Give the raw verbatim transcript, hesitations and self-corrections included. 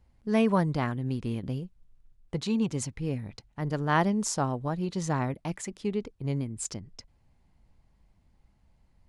Lay one down immediately." The genie disappeared, and Aladdin saw what he desired executed in an instant.